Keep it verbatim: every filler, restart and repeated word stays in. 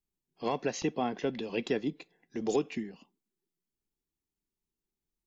Remplacé par un club de Reykjavik, le Brottur.